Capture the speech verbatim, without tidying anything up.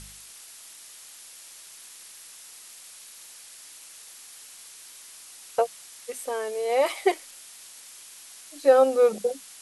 Bir saniye. Şu an durdum.